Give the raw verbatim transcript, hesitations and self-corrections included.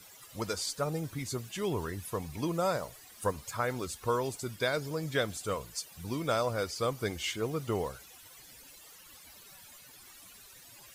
with a stunning piece of jewelry from Blue Nile. From timeless pearls to dazzling gemstones, Blue Nile has something she'll adore.